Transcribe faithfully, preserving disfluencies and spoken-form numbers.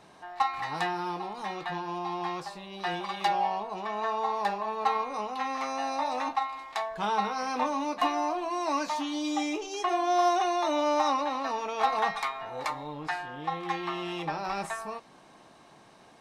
아무 도시고 가무 도시로 오시마소